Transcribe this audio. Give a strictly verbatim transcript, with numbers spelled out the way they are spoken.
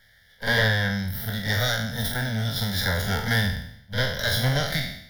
Øh, fordi jeg har en, en spændende nyhed, som vi skal afsløre. Men hvad, altså, hvornår gik